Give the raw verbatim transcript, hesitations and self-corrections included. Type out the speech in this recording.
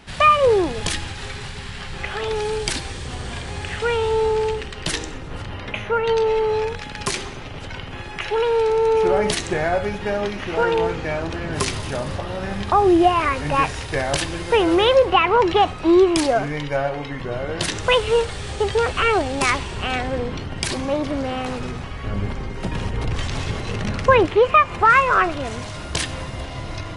Bang! Tring, tring, tring, tring. Should I stab his belly? Should tring. I run down there and jump on him? Oh yeah, and that. Just stab him in the Wait, belly? Maybe that will get easier. You think that will be better? Wait, he's, he's not angry, not angry. You made him angry. Wait, he's got fire on him.